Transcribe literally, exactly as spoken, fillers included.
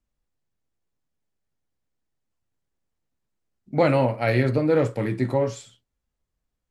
Bueno, ahí es donde los políticos